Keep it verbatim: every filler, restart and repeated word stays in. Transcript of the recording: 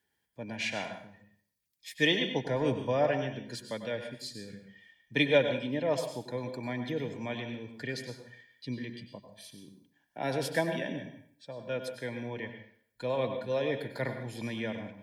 поношарканные. Впереди полковые барыни да господа офицеры. Бригадный генерал с полковым командиром в малиновых креслах темляки покусывают. А за скамьями солдатское море, голова к голове, как арбузы на ярмарке.